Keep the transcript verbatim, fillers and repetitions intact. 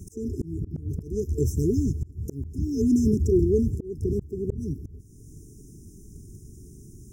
Siempre me gustaría, ojalá, en cada una de nuestras reuniones poder tener este equipamiento.